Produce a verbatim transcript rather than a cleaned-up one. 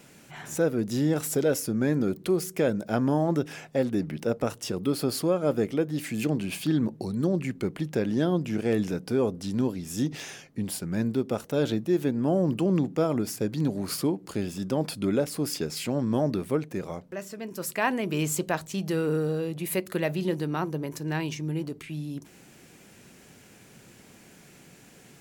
Ça veut dire c'est la semaine Toscane-Amande. Elle débute à partir de ce soir avec la diffusion du film Au nom du peuple italien du réalisateur Dino Risi. Une semaine de partage et d'événements dont nous parle Sabine Rousseau, présidente de l'association Mande Volterra. La semaine Toscane, eh bien, c'est parti de, du fait que la ville de Mande maintenant est jumelée depuis